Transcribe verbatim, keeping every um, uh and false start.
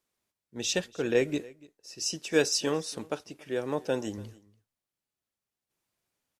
Mes chers collègues, ces situations sont particulièrement indignes.